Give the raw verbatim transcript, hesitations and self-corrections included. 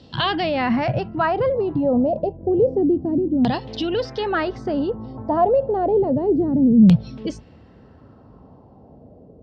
आ गया है। एक वायरल वीडियो में एक पुलिस अधिकारी द्वारा जुलूस के माइक से ही धार्मिक नारे लगाए जा रहे हैं। इस